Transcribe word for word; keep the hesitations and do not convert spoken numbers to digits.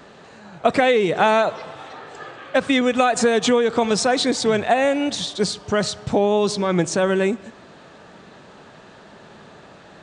Okay, uh, if you would like to draw your conversations to an end, just press pause momentarily.